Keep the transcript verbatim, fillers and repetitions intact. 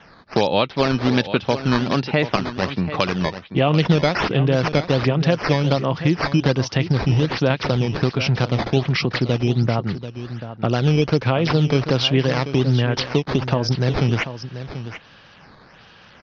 Vor Ort wollen sie mit Betroffenen und Helfern sprechen, Colin Mock. Ja, und nicht nur das. In der Stadt Gaziantep sollen dann auch Hilfsgüter des Technischen Hilfswerks an den türkischen Katastrophenschutz übergeben werden. Allein in der Türkei sind durch das schwere Erdbeben mehr als vierzigtausend Menschen gestorben.